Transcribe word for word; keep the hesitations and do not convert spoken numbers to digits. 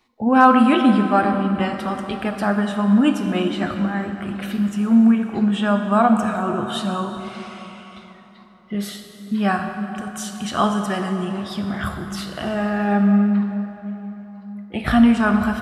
Hoe houden jullie je warm in bed? Want ik heb daar best wel moeite mee, zeg maar. Ik, ik vind het heel moeilijk om mezelf warm te houden of zo. Dus ja, dat is altijd wel een dingetje, maar goed. Um, ik ga nu zo nog even